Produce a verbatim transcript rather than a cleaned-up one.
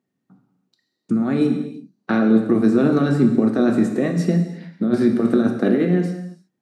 No hay, a los profesores no les importa la asistencia, no les importan las tareas,